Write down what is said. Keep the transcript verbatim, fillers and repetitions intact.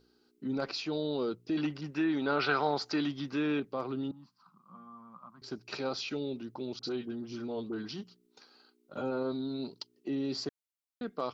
une action euh, téléguidée, une ingérence téléguidée par le ministre euh, avec cette création du Conseil des musulmans de Belgique. Euh, et c'est par